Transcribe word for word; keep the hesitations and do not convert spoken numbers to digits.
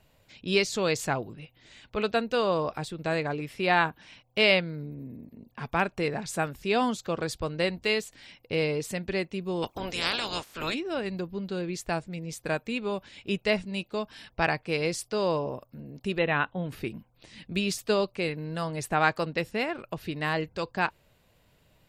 E iso é saúde. Polo tanto, a Xunta de Galicia, eh, a parte das sancións correspondentes, eh, sempre tivo un diálogo fluido dende o punto de vista administrativo e técnico para que isto tivera un fin. Visto que non estaba a acontecer, ao final toca